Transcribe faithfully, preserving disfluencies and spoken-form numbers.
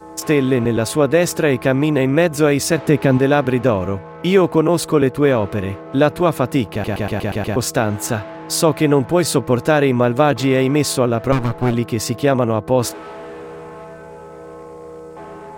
stelle nella sua destra e cammina in mezzo ai sette candelabri d'oro. Io conosco le tue opere, la tua fatica, costanza. So che non puoi sopportare i malvagi e hai messo alla prova quelli che si chiamano apostoli.